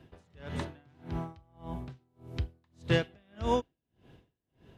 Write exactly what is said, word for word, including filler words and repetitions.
Steps now, stepping over